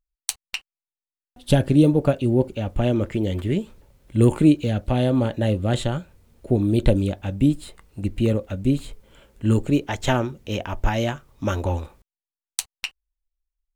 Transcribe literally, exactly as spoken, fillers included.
Chak riembo ka iwuok e apaya ma Kinyanjui, lokri e apaya ma Naivasha kuom mita mia abich gi piero abich, lokri acham e apaya ma Ngong'.